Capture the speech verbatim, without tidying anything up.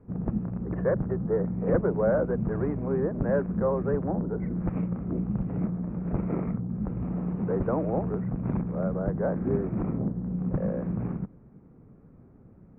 Except that uh, everywhere that the reason we're in there is because they want us. They don't want us. Well, I got to. Uh,